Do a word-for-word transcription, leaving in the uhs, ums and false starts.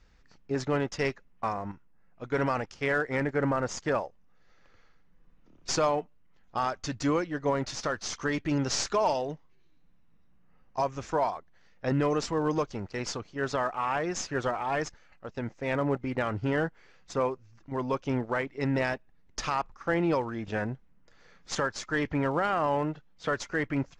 is going to take um, a good amount of care and a good amount of skill. So uh, to do it, you're going to start scraping the skull of the frog. And notice where we're looking. Okay, so here's our eyes. Here's our eyes. Our tymphanum would be down here. So we're looking right in that top cranial region. Start scraping around. Start scraping